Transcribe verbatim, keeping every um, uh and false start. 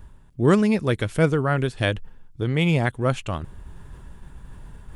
Whirling it like a feather round his head, the maniac rushed on.